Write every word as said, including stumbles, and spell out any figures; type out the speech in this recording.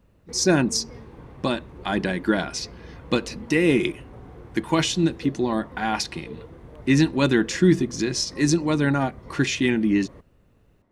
sense, but I digress. But today, the question that people are asking isn't whether truth exists, isn't whether or not Christianity is